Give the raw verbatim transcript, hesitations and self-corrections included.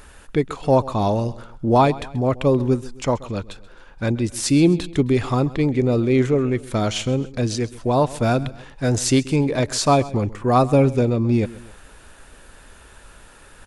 big hawk owl, white mottled with chocolate, and it seemed to be hunting in a leisurely fashion, as if well-fed and seeking excitement rather than a meal.